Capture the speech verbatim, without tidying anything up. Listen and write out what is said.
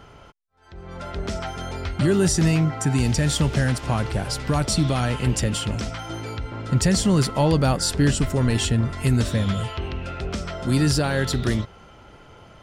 You're listening to the Intentional Parents Podcast, brought to you by Intentional. Intentional is all about spiritual formation in the family. We desire to bring